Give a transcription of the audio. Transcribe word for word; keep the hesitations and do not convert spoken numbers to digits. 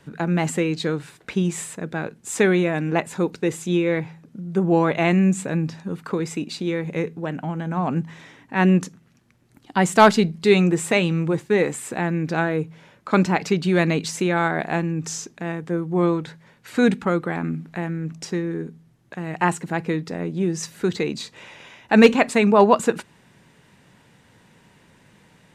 a message of peace about Syria, and let's hope this year the war ends. And of course, each year it went on and on. And I started doing the same with this, and I contacted U N H C R and uh, the World Food Programme um, to uh, ask if I could uh, use footage. And they kept saying, well, what's it